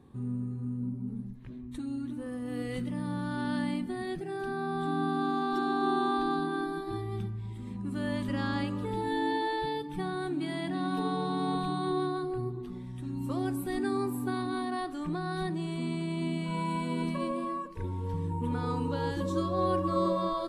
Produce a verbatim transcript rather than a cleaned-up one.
Tu vedrai, vedrai, vedrai che cambierà. Forse non sarà domani, ma un bel giorno